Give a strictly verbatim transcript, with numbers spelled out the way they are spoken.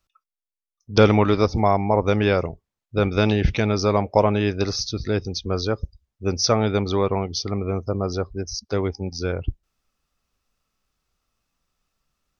Dda Lmulud At Mɛemmeṛ d amyaru, d amdan i yefkan azal ameqqran i yidles s tutlayt n tmaziɣt, d netta i d amezwaru i yeslemden tamaziɣt di tesdawit n Lezzayer.